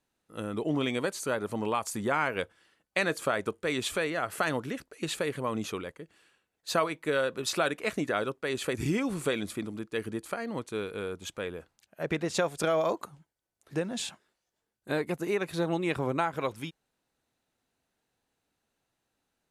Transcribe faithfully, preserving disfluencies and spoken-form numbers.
uh, de onderlinge wedstrijden van de laatste jaren en het feit dat P S V, ja, Feyenoord ligt P S V gewoon niet zo lekker. Zou ik, uh, sluit ik echt niet uit dat P S V het heel vervelend vindt om dit, tegen dit Feyenoord uh, uh, te spelen. Heb je dit zelfvertrouwen ook, Dennis? Uh, ik heb er eerlijk gezegd nog niet echt over nagedacht wie